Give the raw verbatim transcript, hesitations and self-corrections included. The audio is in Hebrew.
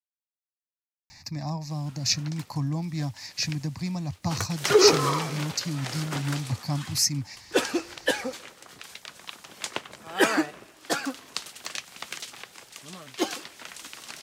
מהרווארד, השני מקולומביה, שמדברים על הפחד שלהם להיות יהודים היום בקמפוסים.